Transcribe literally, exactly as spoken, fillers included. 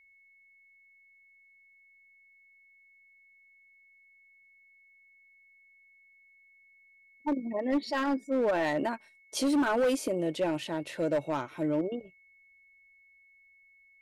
那你还能刹住哎，那其实蛮危险的。这样刹车的话，很容易。